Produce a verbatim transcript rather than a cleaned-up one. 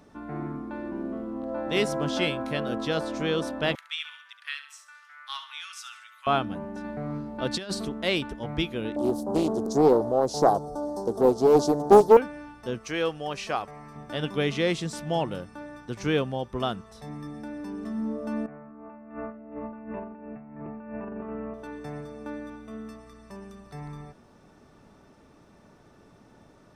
This machine can adjust drill spec depends on user requirement. Adjust to eight or bigger if need the drill more sharp. The graduation bigger, the drill more sharp, and the graduation smaller, the drill more blunt.